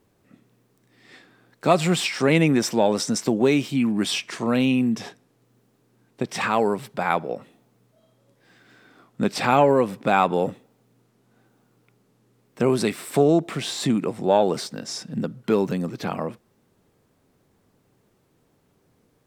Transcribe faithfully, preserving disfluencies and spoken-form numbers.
God's restraining this lawlessness the way he restrained the Tower of Babel. In the Tower of Babel, there was a full pursuit of lawlessness in the building of the Tower of Babel.